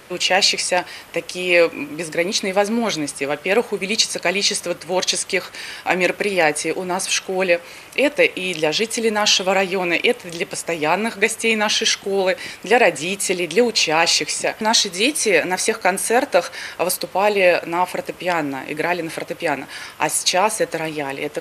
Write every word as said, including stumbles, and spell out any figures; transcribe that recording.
учащихся такие безграничные возможности. Во-первых, увеличится количество творческих мероприятий у нас в школе. Это и для жителей нашего района, это для постоянных гостей нашей школы, для родителей, для учащихся. Наши дети на всех концертах выступали на фортепиано, играли на фортепиано. А сейчас это рояль. Это